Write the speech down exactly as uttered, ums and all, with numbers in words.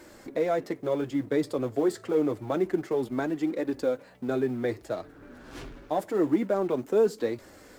A I technology based on a voice clone of Money Control's managing editor, Nalin Mehta. After a rebound on Thursday,